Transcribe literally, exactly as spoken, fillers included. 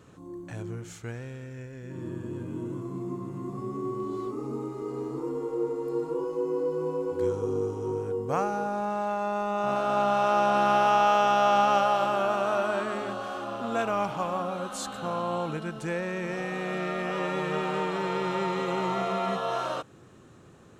ever fails. Goodbye. Let our hearts call it a day.